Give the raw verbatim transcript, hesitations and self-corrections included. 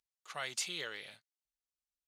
criteria